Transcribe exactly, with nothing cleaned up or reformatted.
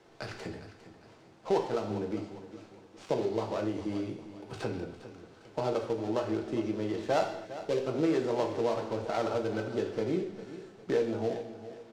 الكلم هو كلام النبي صلى الله عليه وسلم، وهذا فضل الله يؤتيه من يشاء. ولقد ميز الله تبارك وتعالى هذا النبي الكريم بأنه